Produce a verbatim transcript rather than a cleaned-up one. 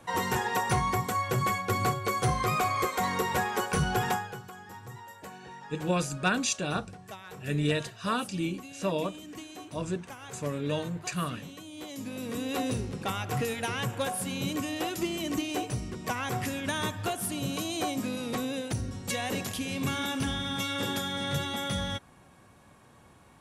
It was bunched up and he had hardly thought of it for a long time.